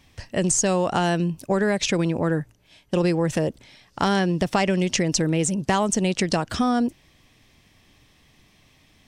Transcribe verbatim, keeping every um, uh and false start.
And so um, order extra when you order. It'll be worth it. Um, the phytonutrients are amazing. balance of nature dot com.